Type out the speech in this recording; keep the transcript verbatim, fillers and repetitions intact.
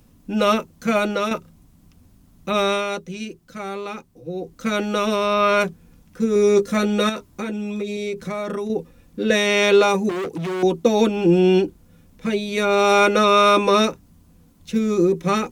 นะคณะอาทิคาละโหคณาคือคณะอันมีคารุแลละหุอยู่ต้นพญานามะชื่อพระ